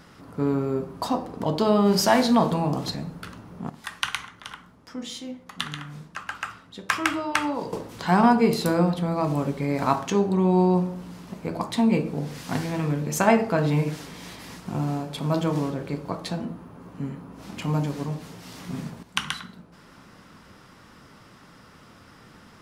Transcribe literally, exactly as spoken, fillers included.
그 컵 어떤 사이즈는 어떤 거 같으세요? 풀씨? 음. 이제 풀도 다양하게 있어요. 저희가 뭐 이렇게 앞쪽으로 이렇게 꽉 찬 게 있고 아니면 뭐 이렇게 사이드까지 어, 전반적으로 이렇게 꽉 찬 음, 전반적으로 음.